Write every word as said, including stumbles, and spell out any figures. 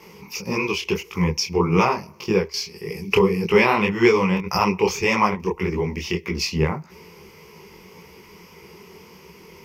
Δεν το σκεφτούμε έτσι πολλά. Κοίταξε, το, το έναν επίπεδο είναι αν το θέμα είναι προκλητικό, π.χ. εκκλησία.